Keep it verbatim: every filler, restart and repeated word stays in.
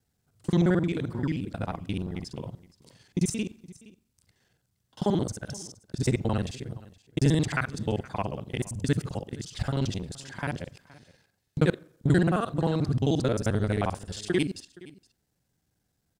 from where we agreed about being reasonable. You see, homelessness, to take one issue, is an intractable problem. It's difficult, it's challenging, it's tragic. But we're not going to bulldoze everybody off the street.